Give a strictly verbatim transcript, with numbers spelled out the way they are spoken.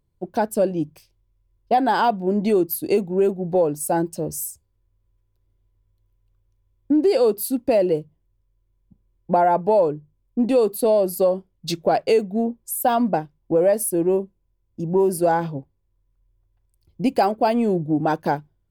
bụ Katọlik yana abụ ndị otu egwuregwu bọọlụ Santos. Ndị otu Pelé gbara bọọlụ, ndị otu ọzọ jikwa egwu samba were soro igbe ozu ahụ, dịka nkwanye ùgwù maka